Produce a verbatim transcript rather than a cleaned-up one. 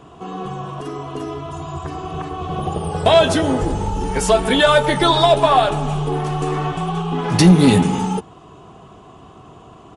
Maju, kesatria kegelapan. Dingin.